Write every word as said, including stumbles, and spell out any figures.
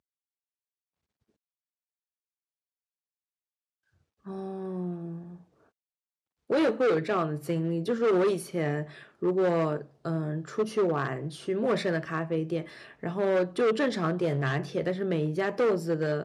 哦，我也会有这样的经历，就是我以前如果嗯出去玩，去陌生的咖啡店，然后就正常点拿铁，但是每一家豆子的